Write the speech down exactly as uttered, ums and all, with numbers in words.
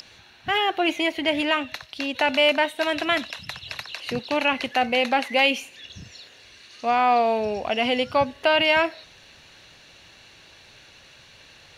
Ah, polisinya sudah hilang. Kita bebas, teman-teman. Syukurlah kita bebas, guys. Wow, ada helikopter ya.